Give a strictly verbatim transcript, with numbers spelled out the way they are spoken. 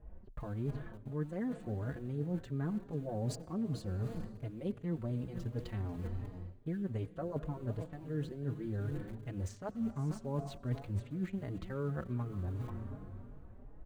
Parties were therefore enabled to mount the walls unobserved and make their way into the town. Here they fell upon the defenders in the rear, and the sudden onslaught spread confusion and terror among them.